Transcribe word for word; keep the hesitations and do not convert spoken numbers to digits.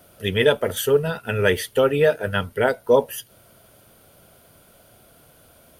Primera persona en la història en emprar cops